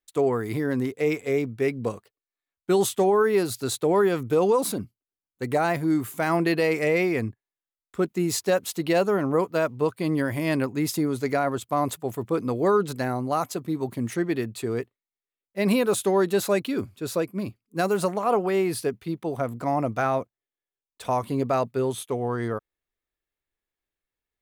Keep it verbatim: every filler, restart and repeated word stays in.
story here in the A A Big Book. Bill's story is the story of Bill Wilson, the guy who founded A A and put these steps together and wrote that book in your hand. At least he was the guy responsible for putting the words down. Lots of people contributed to it. And he had a story just like you, just like me. Now, there's a lot of ways that people have gone about talking about Bill's story or